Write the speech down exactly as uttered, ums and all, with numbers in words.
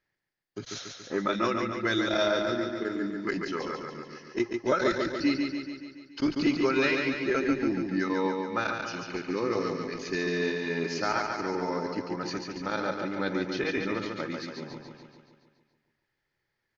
Eh, ma non in, quella, non in, quella, in quei giorni. E, e guarda, tutti, tutti i colleghi che ho di dubbio, marzo per loro è un mese sacro, è tipo una settimana prima dei cieli, loro spariscono.